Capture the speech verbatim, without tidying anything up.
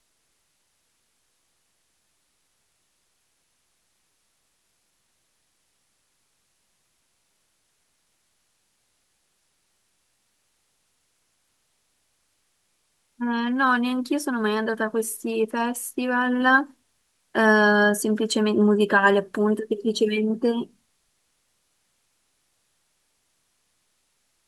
Eh, no, neanche io sono mai andata a questi festival, eh, semplicemente musicali, appunto, semplicemente.